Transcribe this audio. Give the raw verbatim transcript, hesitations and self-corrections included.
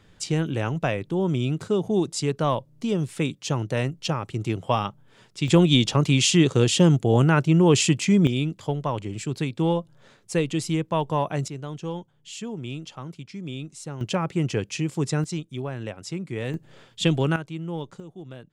一千两百多名客户接到电费账单诈骗电话，其中以长堤市和圣伯纳丁诺市居民通报人数最多。在这些报告案件当中，十五名长堤居民向诈骗者支付将近一万两千元，圣伯纳丁诺客户们